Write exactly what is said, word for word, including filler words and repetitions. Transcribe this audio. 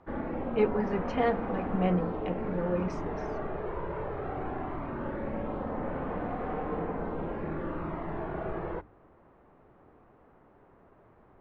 It was a tent like many at the oasis.